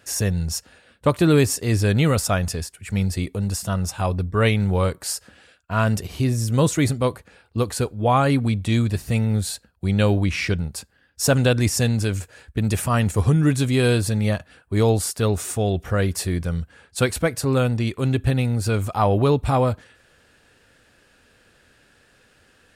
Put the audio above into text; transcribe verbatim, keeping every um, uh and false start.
sins. Doctor Lewis is a neuroscientist, which means he understands how the brain works. And his most recent book looks at why we do the things we know we shouldn't. Seven deadly sins have been defined for hundreds of years, and yet we all still fall prey to them. So expect to learn the underpinnings of our willpower,